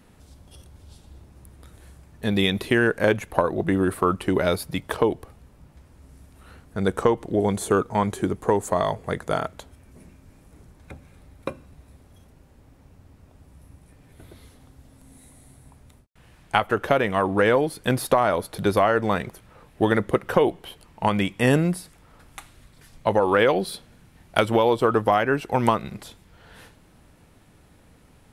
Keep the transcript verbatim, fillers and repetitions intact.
And the interior edge part will be referred to as the cope. And the cope will insert onto the profile like that. After cutting our rails and stiles to desired length, we're going to put copes on the ends of our rails as well as our dividers or muntins.